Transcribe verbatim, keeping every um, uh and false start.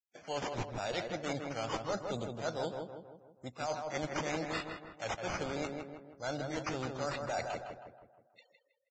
force directly being transferred to the pedal without any change, especially when the vehicle returns back.